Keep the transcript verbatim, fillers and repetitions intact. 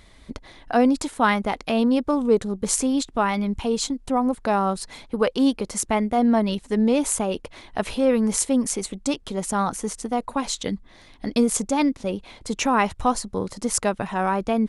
only to find that amiable Riddle besieged by an impatient throng of girls who were eager to spend their money for the mere sake of hearing the Sphinx's ridiculous answers to their question, and incidentally to try if possible to discover her identity.